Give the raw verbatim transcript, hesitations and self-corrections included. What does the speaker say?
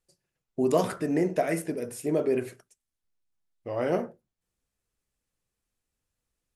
وضغط ان انت عايز تبقى تسليمه بيرفكت معايا.